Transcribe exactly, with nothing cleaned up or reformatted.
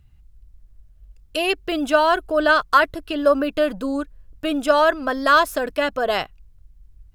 एह् पिंजौर कोला अट्ठ किलोमीटर दूर पिंजौर मल्लाह् सड़कै पर ऐ।